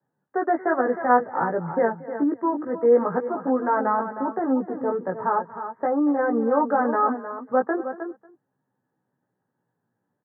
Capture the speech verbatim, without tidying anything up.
अष्टादशवर्षात् आरभ्य टीपू कृते महत्वपूर्णानां कूटनीतिकं तथा सैन्यनियोगानां स्वतन्त्र